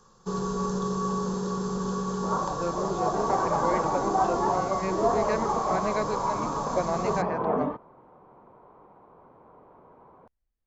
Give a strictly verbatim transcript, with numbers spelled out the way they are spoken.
खाने का तो इतना नहीं, बनाने का है थोड़ा।